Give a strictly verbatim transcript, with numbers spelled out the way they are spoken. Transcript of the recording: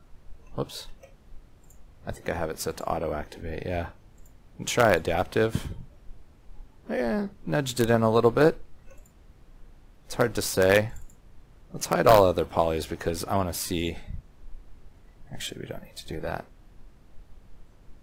Whoops. I think I have it set to auto-activate, yeah. And try adaptive. Yeah, nudged it in a little bit. It's hard to say. Let's hide all other polys because I want to see... Actually, we don't need to do that.